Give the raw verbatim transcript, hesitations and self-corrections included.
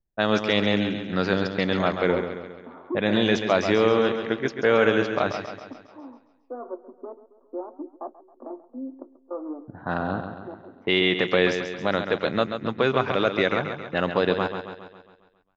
Sabemos que en el, no sabemos que en el mar, pero era en el espacio, creo que es peor el espacio. Ajá. Y te puedes, bueno, te puedes- no, no puedes bajar a la Tierra, ya no podrías bajar.